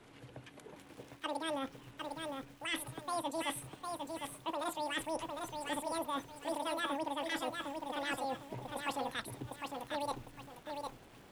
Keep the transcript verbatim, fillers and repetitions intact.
Having begun the, having begun the last phase of Jesus, phase of Jesus' earthly ministry last week, earthly ministry last week, as it begins the week of his own death and week of his own passion, we come now to this portion of the text, this portion of the text. Let me read it. Let me read it.